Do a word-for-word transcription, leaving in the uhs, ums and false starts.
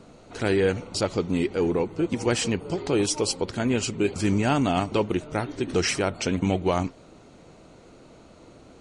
kraje zachodniej Europy i właśnie po to jest to spotkanie, żeby wymiana dobrych praktyk, doświadczeń mogła